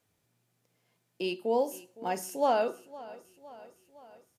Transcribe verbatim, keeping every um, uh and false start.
equals my slope